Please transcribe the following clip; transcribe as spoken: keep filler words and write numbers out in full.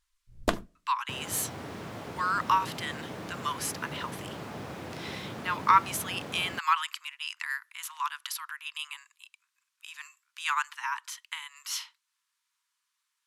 bodies were often the most unhealthy. Now, obviously, in the modeling community, there is a lot of disordered eating and even beyond that, and